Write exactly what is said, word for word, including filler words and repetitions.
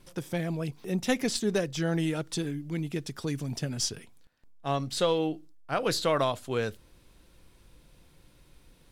the family, and take us through that journey up to when you get to Cleveland, Tennessee. Um, so I always start off with